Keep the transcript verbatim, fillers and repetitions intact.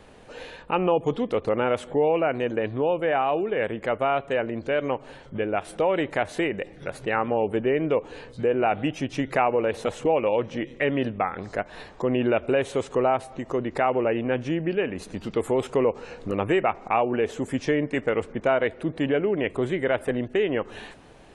Hanno potuto tornare a scuola nelle nuove aule ricavate all'interno della storica sede, la stiamo vedendo, della B C C Cavola e Sassuolo, oggi Emilbanca. Con il plesso scolastico di Cavola inagibile, l'Istituto Foscolo non aveva aule sufficienti per ospitare tutti gli alunni e così, grazie all'impegno